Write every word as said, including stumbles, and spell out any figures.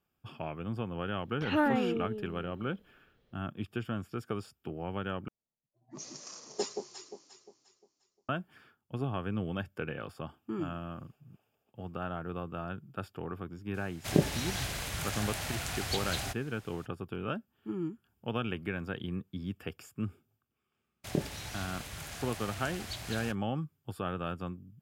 Har vi noen sånne variabler, eller forslag til variabler? Uh, ytterst venstre skal det stå variabler. Der. Og så har vi noen etter det også. Mm. Uh, og der er det jo da, der, der står det faktisk reisetid. Da kan man bare trykke på reisetid rett over tastaturet der. Mm. Og da legger den seg inn i teksten. Uh, så da står det hei, jeg er hjemme om, og så er det da et sånn